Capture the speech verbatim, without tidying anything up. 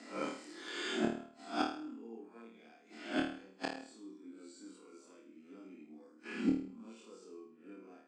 I'm an old white guy. I have absolutely no sense what it's like to be young anymore, much less a young black